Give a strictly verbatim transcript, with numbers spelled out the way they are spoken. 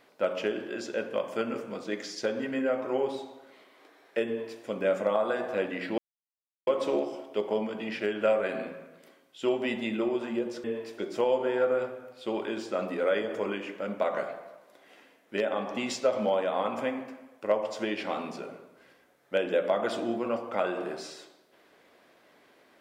Das Schild ist etwa fünf mal sechs Zentimeter groß. Und von der Fralet hält die Schurzug, da kommen die Schilder rein. So wie die Lose jetzt gezogen wäre, so ist dann die Reihenfolge beim Backen. Wer am Dienstagmorgen anfängt, braucht zwei Schanze, weil der Backesofen noch kalt ist.